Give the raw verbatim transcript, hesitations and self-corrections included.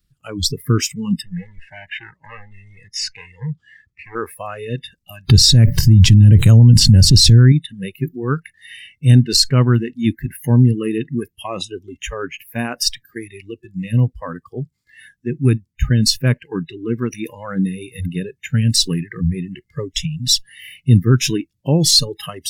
I was the first one to manufacture R N A at scale, purify it, uh, dissect the genetic elements necessary to make it work, and discover that you could formulate it with positively charged fats to create a lipid nanoparticle that would transfect or deliver the R N A and get it translated or made into proteins in virtually all cell types